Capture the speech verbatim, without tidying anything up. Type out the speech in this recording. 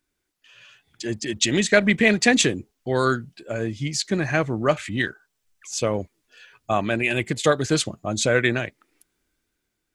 Jimmy's got to be paying attention, or uh, he's going to have a rough year. So, um, and, and it could start with this one on Saturday night.